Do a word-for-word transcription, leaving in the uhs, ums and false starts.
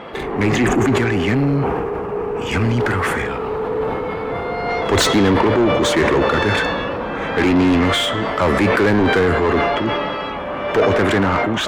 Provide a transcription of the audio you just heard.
Nejdřív uviděli jen jemný profil. Pod stínem klobouku světlou kadeř, linií nosu a vyklenutého rtu, pootevřená ústa